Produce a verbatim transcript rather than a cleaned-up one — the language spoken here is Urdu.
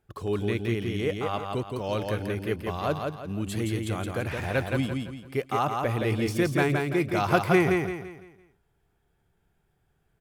کھولنے کے لیے آپ کو کال کرنے کے بعد مجھے یہ جان کر حیرت ہوئی کہ آپ پہلے ہی سے بینک کے گاہک ہیں۔